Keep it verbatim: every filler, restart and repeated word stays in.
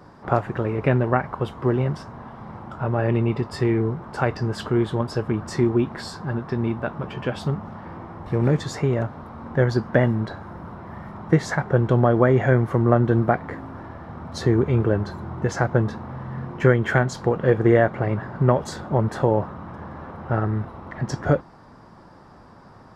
perfectly. Again, the rack was brilliant. Um, I only needed to tighten the screws once every two weeks and it didn't need that much adjustment. You'll notice here there is a bend. This happened on my way home from London back to England. This happened during transport over the airplane, not on tour. Um, and to put